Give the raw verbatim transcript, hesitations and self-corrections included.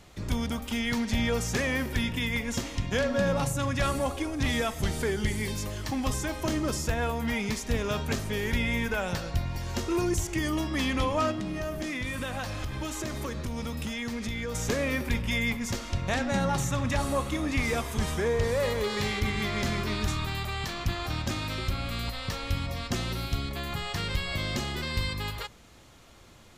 Tudo que um dia eu sempre quis, revelação de amor que um dia fui feliz. Você foi meu céu, minha estrela preferida, luz que iluminou a minha vida. Você foi tudo que um dia eu sempre quis, revelação de amor que um dia fui feliz.